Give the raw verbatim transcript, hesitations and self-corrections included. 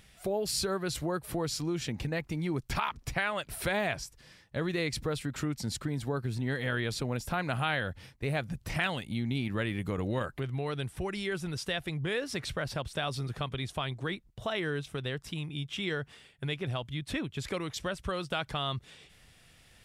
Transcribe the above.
Full-service workforce solution, connecting you with top talent fast. Everyday Express recruits and screens workers in your area, so when it's time to hire, they have the talent you need ready to go to work. With more than forty years in the staffing biz, Express helps thousands of companies find great players for their team each year, and they can help you too. Just go to express pros dot com.